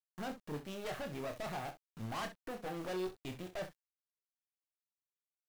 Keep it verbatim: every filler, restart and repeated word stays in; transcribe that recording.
तृतीयः दिवसः माट्टु पोङ्गल् इति अस्ति।